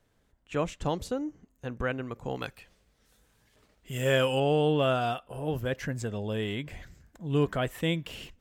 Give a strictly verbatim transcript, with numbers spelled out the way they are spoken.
Josh Thompson and Brendan McCormick. Yeah, all uh, all veterans of the league. Look, I think